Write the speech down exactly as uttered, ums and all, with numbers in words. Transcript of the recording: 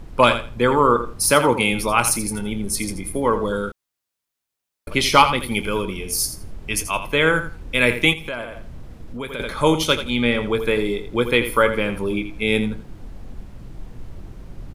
But there were several games last season and even the season before where his shot-making ability is is up there. And I think that with a coach like Ime and with a with a Fred VanVleet in